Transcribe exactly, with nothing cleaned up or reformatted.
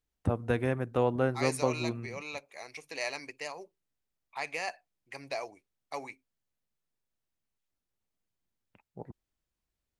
طب ده جامد ده والله، عايز نظبط اقول لك، ون... بيقول لك انا شفت الاعلان بتاعه، حاجه جامده قوي قوي.